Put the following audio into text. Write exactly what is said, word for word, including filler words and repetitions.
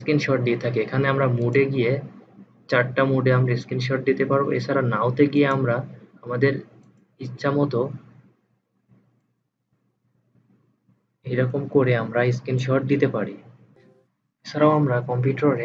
Screenshot দিয়ে থাকি। এখানে আমরা মোডে গিয়ে চারটা মোডে আমরা স্ক্রিনশট দিতে পারবো। এছাড়া নাওতে গিয়ে আমরা আমাদের ইচ্ছা মতো এরকম করে আমরা স্ক্রিনশট দিতে পারি। এছাড়াও আমরা কম্পিউটারে